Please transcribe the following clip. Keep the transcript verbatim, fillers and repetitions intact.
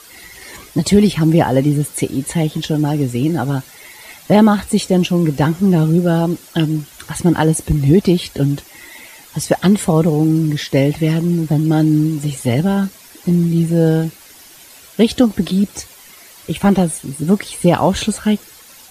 Natürlich haben wir alle dieses C E-Zeichen schon mal gesehen, aber wer macht sich denn schon Gedanken darüber, ähm, was man alles benötigt und was für Anforderungen gestellt werden, wenn man sich selber in diese Richtung begibt? Ich fand das wirklich sehr aufschlussreich.